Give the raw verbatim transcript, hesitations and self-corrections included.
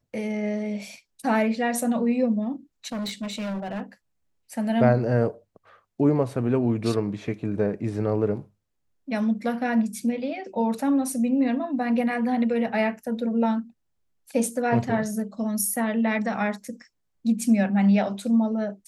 Ee, tarihler sana uyuyor mu? Çalışma şey olarak. Ben Sanırım e, uyumasa bile uydururum, bir şekilde izin alırım. ya mutlaka gitmeliyiz. Ortam nasıl bilmiyorum ama ben genelde hani böyle ayakta durulan Hı festival hı. tarzı konserlerde artık gitmiyorum. Hani ya oturmalı